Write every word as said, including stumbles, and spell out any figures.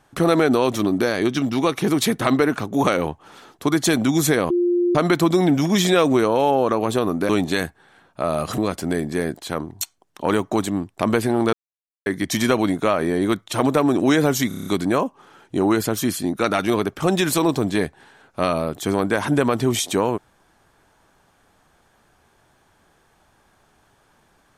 편함에 넣어두는데 요즘 누가 계속 제 담배를 갖고 가요. 도대체 누구세요? 담배 도둑님 누구시냐고요? 라고 하셨는데 또 이제 아 그런 것 같은데 이제 참 어렵고 지금 담배 생각나 이렇게 뒤지다 보니까 예 이거 잘못하면 오해 살 수 있거든요. 예 오해 살 수 있으니까 나중에 그때 편지를 써놓던지 아 죄송한데 한 대만 태우시죠.